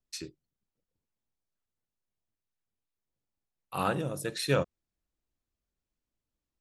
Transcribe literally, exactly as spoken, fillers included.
그치. 아니야, 섹시야.